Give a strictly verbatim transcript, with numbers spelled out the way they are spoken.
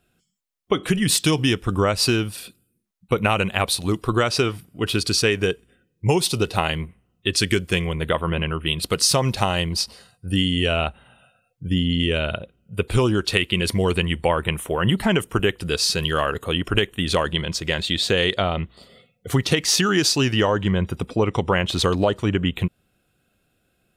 But could you still be a progressive, but not an absolute progressive, which is to say that most of the time it's a good thing when the government intervenes, but sometimes the uh, the uh, the pill you're taking is more than you bargained for. And you kind of predict this in your article. You predict these arguments against. You say, um, if we take seriously the argument that the political branches are likely to be con-